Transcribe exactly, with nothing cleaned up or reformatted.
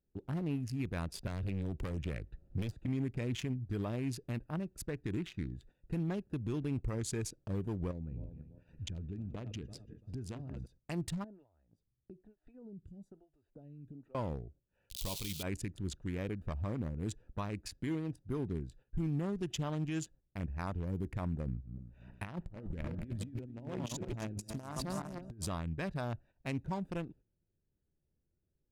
Uneasy about starting your project. Miscommunication, delays, and unexpected issues can make the building process overwhelming. Juggling budgets, designs, and timelines, it can feel impossible to stay in control. Property Basics was created for homeowners by experienced builders who know the challenges and how to overcome them. Our program gives you the knowledge to plan smarter, design better, and confidently